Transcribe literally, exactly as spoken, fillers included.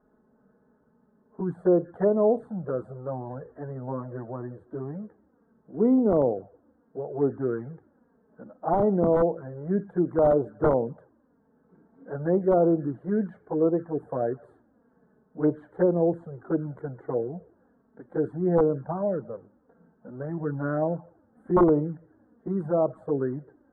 who said Ken Olsen doesn't know any longer what he's doing. We know what we're doing, and I know, and you two guys don't. And they got into huge political fights, which Ken Olsen couldn't control because he had empowered them. And they were now feeling he's obsolete,